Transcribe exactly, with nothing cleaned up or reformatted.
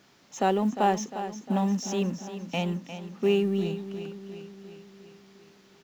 Salonpas, Nong Shim and Huawei.